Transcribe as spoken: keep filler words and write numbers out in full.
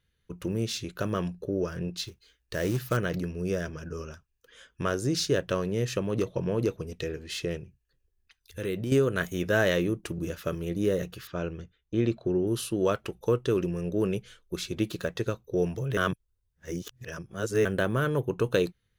utumishi kama mkuu wa nchi, taifa na jumuiya ya madola. Mazishi yataonyeshwa moja kwa moja kwenye televisheni, redio na idhaa ya YouTube ya familia ya kifalme ili kuruhusu watu kote ulimwenguni kushiriki katika kuomboleza. Maandamano kutoka